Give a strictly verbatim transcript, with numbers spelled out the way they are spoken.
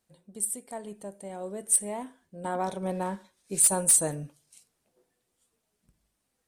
Bizi-kalitatea hobetzea nabarmena izan zen.